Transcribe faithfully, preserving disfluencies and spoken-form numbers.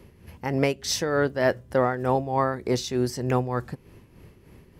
and make sure that there are no more issues and no more